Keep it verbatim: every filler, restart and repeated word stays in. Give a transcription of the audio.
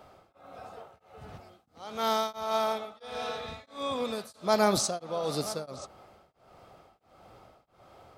منم سربازتم.